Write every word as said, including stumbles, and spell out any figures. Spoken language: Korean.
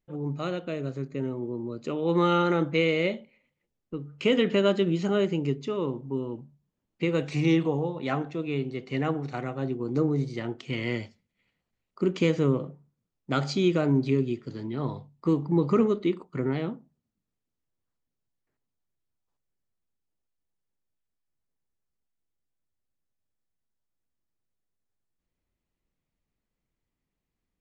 혹은 바닷가에 갔을 때는 뭐 조그만한 배에 그 걔들 배가 좀 이상하게 생겼죠. 뭐 배가 길고 양쪽에 이제 대나무 달아가지고 넘어지지 않게 그렇게 해서 낚시 간 지역이 있거든요. 그 뭐 그런 것도 있고 그러나요?